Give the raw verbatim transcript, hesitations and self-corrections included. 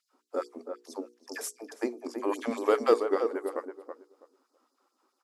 äh, zum ersten Trinken, zum November sogar.